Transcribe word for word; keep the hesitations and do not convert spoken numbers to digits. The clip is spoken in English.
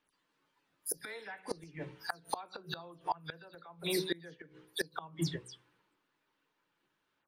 The failed acquisition has sparked doubts on whether the company's leadership is competent.